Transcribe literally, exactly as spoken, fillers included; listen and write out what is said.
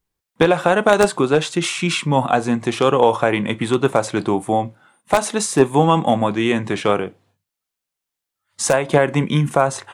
بالاخره بعد از گذشت شش ماه از انتشار آخرین اپیزود فصل دوم، فصل سومم آماده انتشاره. سعی کردیم این فصل